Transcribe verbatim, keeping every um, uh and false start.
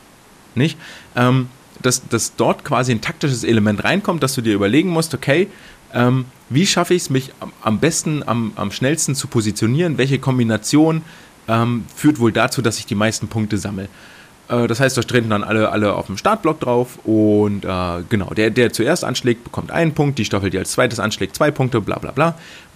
Nicht? Ähm, dass, dass dort quasi ein taktisches Element reinkommt, dass du dir überlegen musst, okay, ähm, wie schaffe ich es, mich am, am besten, am, am schnellsten zu positionieren, welche Kombination ähm, führt wohl dazu, dass ich die meisten Punkte sammle. Äh, das heißt, da stehen dann alle, alle auf dem Startblock drauf und äh, genau, der, der zuerst anschlägt, bekommt einen Punkt, die Staffel, die als zweites anschlägt, zwei Punkte, bla bla bla.